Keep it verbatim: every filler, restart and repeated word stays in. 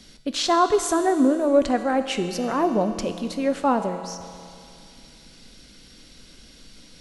It shall be sun or moon or whatever I choose, or I won't take you to your father's.